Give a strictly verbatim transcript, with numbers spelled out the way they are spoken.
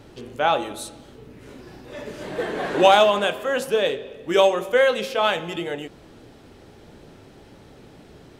values. While on that first day, we all were fairly shy in meeting our new